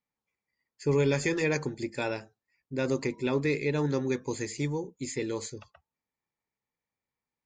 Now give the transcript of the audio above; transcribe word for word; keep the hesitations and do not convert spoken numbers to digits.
Su relación era complicada, dado que Claude era un hombre posesivo y celoso.